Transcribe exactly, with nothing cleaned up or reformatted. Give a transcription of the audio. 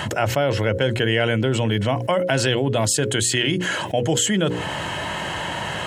À faire, je vous rappelle que les Islanders ont les devants un à zéro dans cette série. On poursuit notre...